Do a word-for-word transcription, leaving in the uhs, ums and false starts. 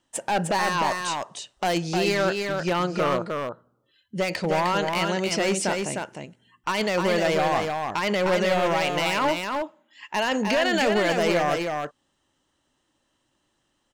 about, about a year, a year younger, younger than Karan. And let me tell you something. something. I know where, I know they, where are. they are. I know where I know they are right, right now. now. And I'm going to know where, they, where they are.